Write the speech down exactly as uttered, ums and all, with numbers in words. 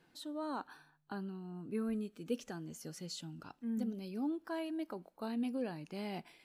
最初はあの病院に行ってできたんですよ、セッションが、うん、でもねよんかいめかごかいめぐらいで